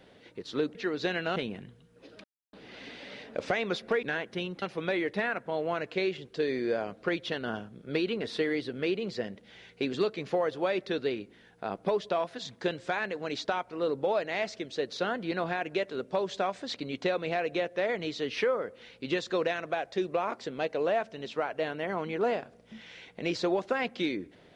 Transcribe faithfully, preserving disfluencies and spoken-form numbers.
It's Luke. It was in an ten. A famous preacher, nineteen, unfamiliar town, upon one occasion to uh, preach in a meeting, a series of meetings, and he was looking for his way to the uh, post office and couldn't find it when he stopped a little boy and asked him, said, "Son, do you know how to get to the post office? Can you tell me how to get there?" And he said, "Sure. You just go down about two blocks and make a left, and it's right down there on your left." And he said, "Well, thank you."